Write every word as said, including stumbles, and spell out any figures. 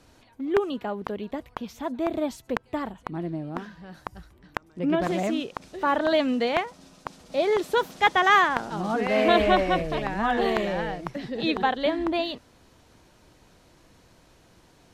l'única autoritat que s'ha de respectar. Mare meva. De què no parlem? No sé si parlem de... el Softcatalà! Oh, molt bé! Molt bé! I parlem de...